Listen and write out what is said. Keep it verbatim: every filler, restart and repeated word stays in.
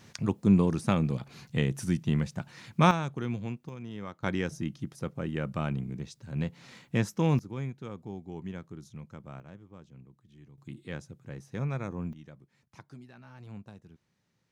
ロックンロールサウンドが、えー、続いていました。まあこれも本当に分かりやすい Keep the Fire Burning でしたね。えー、SixTONES Going to a Go-Go ミラクルズのカバーライブバージョンろくじゅうろくいエアサプライさよならロンリーラブ。巧みだな日本タイトル。